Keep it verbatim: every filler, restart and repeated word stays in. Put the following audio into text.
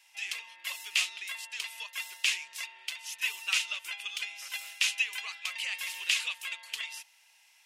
Still puffin' my leaf, still fuck with the beats. Still not loving police. Still rock my khakis with a cuff and a crease.